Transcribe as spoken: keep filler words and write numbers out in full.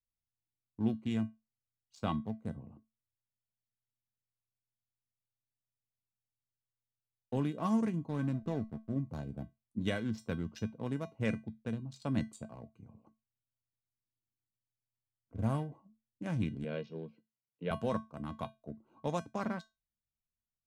Lukija Sampo Kerola. Oli aurinkoinen toukokuun päivä ja ystävykset olivat herkuttelemassa metsäaukiolla. Rauha ja hiljaisuus ja porkkanakakku ovat paras